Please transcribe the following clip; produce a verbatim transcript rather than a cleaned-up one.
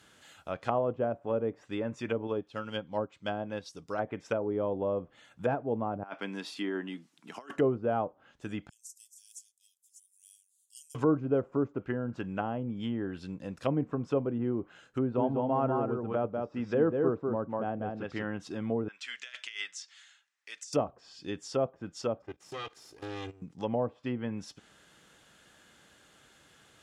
Uh, college athletics, the N C double A tournament, March Madness, the brackets that we all love, that will not happen this year. And you, your heart goes out to the Penn State on the verge of their first appearance in nine years. And, and coming from somebody who whose alma mater was about, about to see their, their first, first March, March Madness, Madness appearance in more than two decades, it sucks. It sucks. It sucks. It sucks. And Lamar Stevens